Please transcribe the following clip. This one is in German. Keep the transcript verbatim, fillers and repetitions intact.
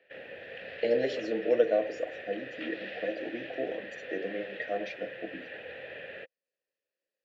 Ähnliche Symbole gab es auf Haiti, in Puerto Rico und der Dominikanischen Republik.